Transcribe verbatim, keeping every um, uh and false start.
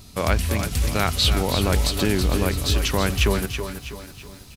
But I think that's what I like to do. I like to try and join a